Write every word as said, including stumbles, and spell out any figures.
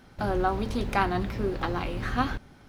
เออแล้ววิธีการนั้นคืออะไรคะ